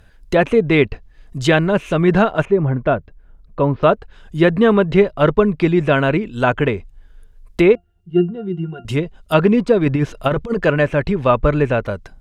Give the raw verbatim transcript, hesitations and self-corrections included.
त्याचे देठ, ज्यांना समिधा असे म्हणतात कंसात यज्ञामध्ये अर्पण केली जाणारी लाकडे, ते यज्ञविधीमध्ये अग्नीच्या विधीस अर्पण करण्यासाठी वापरले जातात.